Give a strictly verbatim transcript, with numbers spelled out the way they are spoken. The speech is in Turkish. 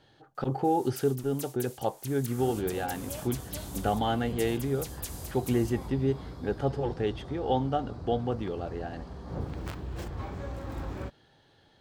Kakao ısırdığında böyle patlıyor gibi oluyor yani. Full damağına yayılıyor. Çok lezzetli bir e, tat ortaya çıkıyor. Ondan bomba diyorlar yani.